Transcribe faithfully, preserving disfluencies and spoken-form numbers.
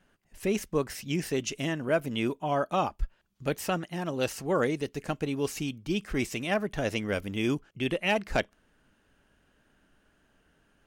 Facebook's usage and revenue are up, but some analysts worry that the company will see decreasing advertising revenue due to ad cut.